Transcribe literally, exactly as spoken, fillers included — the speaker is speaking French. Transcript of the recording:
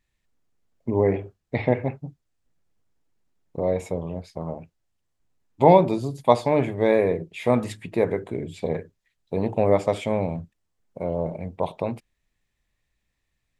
Oui, ouais, c'est vrai, c'est vrai. Bon, de toute façon, je vais, je vais en discuter avec eux. C'est c'est une conversation euh, importante.